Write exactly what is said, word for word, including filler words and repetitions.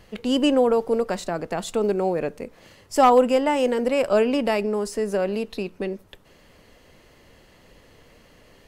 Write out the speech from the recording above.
T V ನೋಡೋಕ್ಕೂ ಕಷ್ಟ ಆಗುತ್ತೆ, ಅಷ್ಟೊಂದು ನೋವು ಇರುತ್ತೆ. ಸೊ ಅವ್ರಿಗೆಲ್ಲ ಏನಂದರೆ ಅರ್ಲಿ ಡಯಾಗ್ನೋಸಿಸ್, ಅರ್ಲಿ ಟ್ರೀಟ್ಮೆಂಟ್